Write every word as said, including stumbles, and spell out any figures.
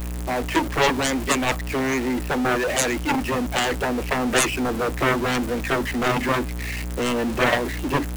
uh, two programs get an opportunity, somebody that had a huge impact on the foundation of the programs in Coach Meldrick, and uh, just